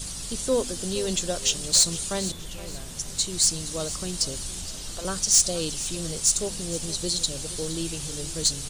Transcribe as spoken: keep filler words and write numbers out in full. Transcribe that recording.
He thought that the new introduction was some friend of the jailer, as the two seemed well acquainted. The latter stayed a few minutes talking with his visitor before leaving him in prison.